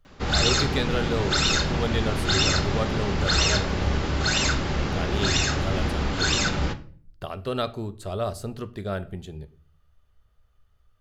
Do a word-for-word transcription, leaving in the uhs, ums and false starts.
ఆరోగ్య కేంద్రాల్లో ఎక్కువ మంది నర్సులు అందుబాటులో ఉంటారని అనుకున్నాను, కానీ అలా జరగలేదు. దాంతో నాకు చాలా అసంతృప్తిగా అనిపించింది.